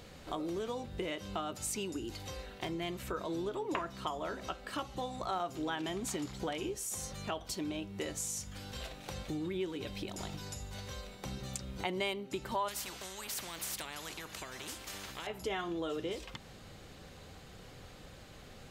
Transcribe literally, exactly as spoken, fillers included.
a little bit of seaweed. And then for a little more color, a couple of lemons in place help to make this really appealing. And then because you always want style at your party, I've downloaded